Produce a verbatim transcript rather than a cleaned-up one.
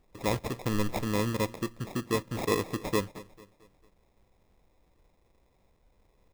Vergleich zu konventionellen Raketentriebwerken sehr effizient.